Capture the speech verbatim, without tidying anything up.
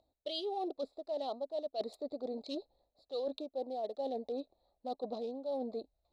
Pre owned పుస్తకాల అమ్మకాల పరిస్థితి గురించి స్టోర్ కీపర్ని అడగాలంటే నాకు భయంగా ఉంది.